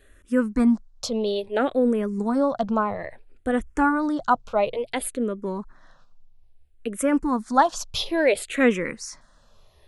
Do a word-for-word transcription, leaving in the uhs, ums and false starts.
You have been to me not only a loyal admirer, but a thoroughly upright and estimable example of life's purest treasures.